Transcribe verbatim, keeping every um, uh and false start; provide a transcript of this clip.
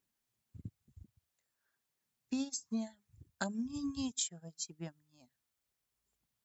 песня а мне нечего тебе мне